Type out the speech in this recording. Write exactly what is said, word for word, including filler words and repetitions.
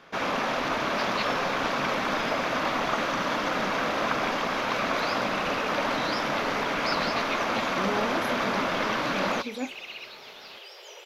Nossa,